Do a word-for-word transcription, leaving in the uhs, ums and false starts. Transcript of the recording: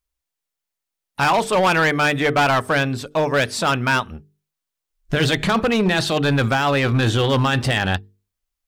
I also want to remind you about our friends over at Sun Mountain. There's a company nestled in the valley of Missoula, Montana,